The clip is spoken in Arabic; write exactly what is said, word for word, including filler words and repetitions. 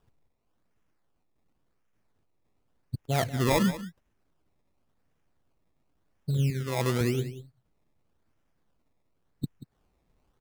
لا بجد؟ مم، معلومة دي.